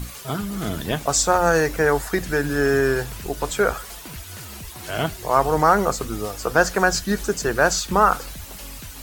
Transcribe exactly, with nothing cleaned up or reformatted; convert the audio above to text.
Ah, ja. Og så øh, kan jeg jo frit vælge operatør. Ja. Og abonnement og så videre. Så hvad skal man skifte til? Hvad er smart?